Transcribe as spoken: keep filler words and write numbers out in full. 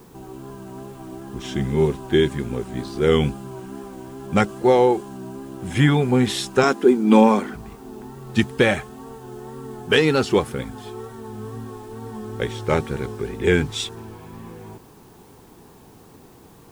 O senhor teve uma visão na qual viu uma estátua enorme, de pé, bem na sua frente. A estátua era brilhante